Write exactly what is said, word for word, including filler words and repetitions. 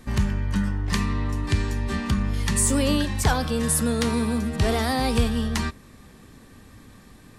Sweet talking smooth, but I ain't